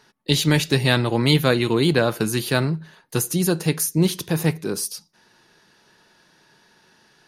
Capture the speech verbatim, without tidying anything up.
Ich möchte Herrn Romeva i Rueda versichern, dass dieser Text nicht perfekt ist.